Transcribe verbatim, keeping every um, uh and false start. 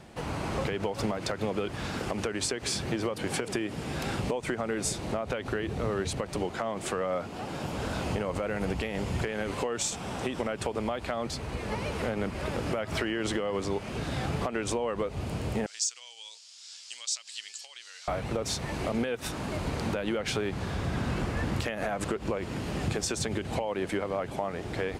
Okay, both in my technical ability. I'm thirty-six, he's about to be fifty. Low three hundreds, not that great or respectable count for a, you know, a veteran of the game. Okay, and of course, he, when I told him my count, and back three years ago I was hundreds lower, but you know, he said, "Oh well, you must not be keeping quality very high." But that's a myth that you actually can't have good, like consistent good quality if you have a high quantity. Okay,